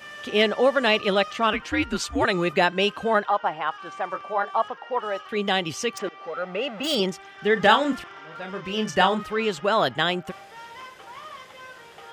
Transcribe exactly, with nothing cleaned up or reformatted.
In overnight electronic trade this morning, we've got May corn up a half, December corn up a quarter at three ninety-six a quarter. May beans, they're down three. November beans down three as well at nine thirty.